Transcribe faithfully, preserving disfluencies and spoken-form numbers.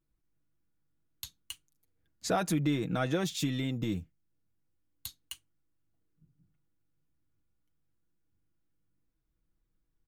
Saturday na just chilling day.